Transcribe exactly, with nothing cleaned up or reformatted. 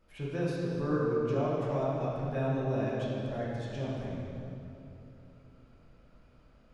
For this, the bird would jog trot up and down the ledge and practice jumping.